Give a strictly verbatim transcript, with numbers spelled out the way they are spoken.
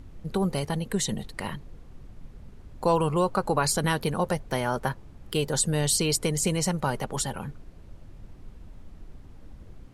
tunteitani kysynytkään. Koulun luokkakuvassa näytin opettajalta, kiitos myös siistin sinisen paitapuseron.